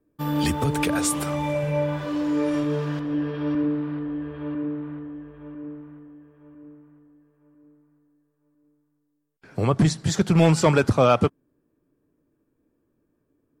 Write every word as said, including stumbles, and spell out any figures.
Les podcasts. Bon, puisque tout le monde semble être à peu